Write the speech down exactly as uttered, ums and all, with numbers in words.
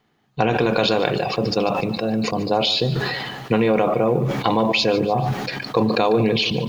Ara que la casa vella fa tota la pinta d'enfonsar-se, no n'hi haurà prou amb observar com cauen els murs.